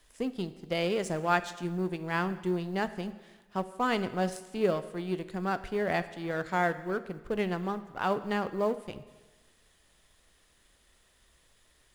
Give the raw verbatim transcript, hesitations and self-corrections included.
thinking today, as I watched you moving round doing nothing, how fine it must feel for you to come up here after your hard work and put in a month of out-and-out loafing.